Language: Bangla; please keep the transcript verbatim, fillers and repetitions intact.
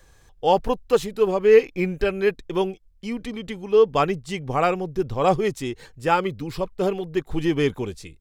অপ্রত্যাশিতভাবে ইন্টারনেট এবং ইউটিলিটিগুলো বাণিজ্যিক ভাড়ার মধ্যে ধরা হয়েছে যা আমি দু সপ্তাহের মধ্যে খুঁজে বের করেছি।